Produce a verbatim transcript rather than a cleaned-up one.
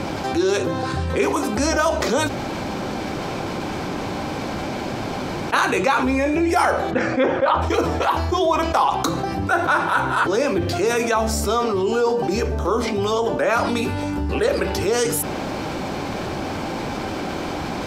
Good. It was good old country. Now they got me in New York. Who would have thought? Let me tell y'all something a little bit personal about me. Let me tell you.